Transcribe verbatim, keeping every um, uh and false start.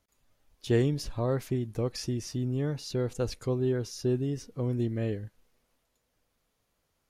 James Harvey Doxey Senior served as Collier City's only mayor.